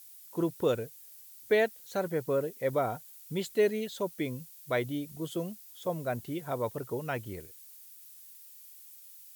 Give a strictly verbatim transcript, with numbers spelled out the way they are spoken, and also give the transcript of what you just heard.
ग्रुपफोर, pad सार्भेफोर एबा mystery shopping बायदि गुसुं समगान्थि हाबाफोरखौ नागिर।